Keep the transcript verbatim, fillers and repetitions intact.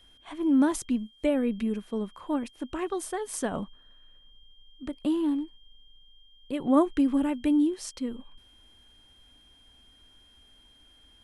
Heaven must be very beautiful, of course. The Bible says so. But, Anne, it won't be what I've been used to.